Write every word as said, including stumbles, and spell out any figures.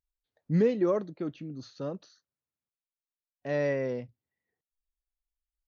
melhor do que o time do Santos. É...